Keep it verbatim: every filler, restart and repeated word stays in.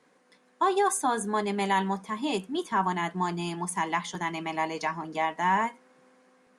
آیا سازمان ملل متحد میتواند مانع مسلح شدن ملل جهان گردد؟